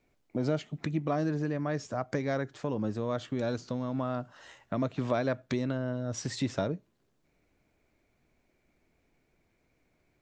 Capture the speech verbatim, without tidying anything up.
Mas eu acho que o Peaky Blinders ele é mais a pegada que tu falou, mas eu acho que o Yellowstone é uma, é uma que vale a pena assistir, sabe?